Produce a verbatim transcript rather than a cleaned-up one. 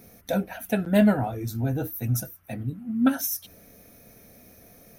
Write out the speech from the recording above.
You don't have to memorize whether things are feminine or masculine.